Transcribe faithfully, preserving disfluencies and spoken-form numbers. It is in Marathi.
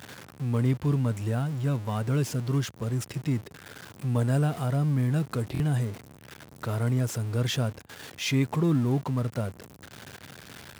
मणिपूरमधल्या या वादळसदृश परिस्थितीत मनाला आराम मिळणं कठीण आहे, कारण या संघर्षात शेकडो लोक मरतात.